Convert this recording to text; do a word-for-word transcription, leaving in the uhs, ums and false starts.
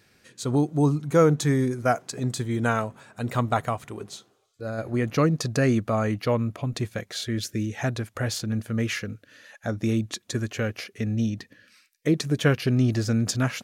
So we'll we'll go into that interview now and come back afterwards. Uh, we are joined today by John Pontifex, who's the head of press and information at the Aid to the Church in Need. Aid to the Church in Need is an international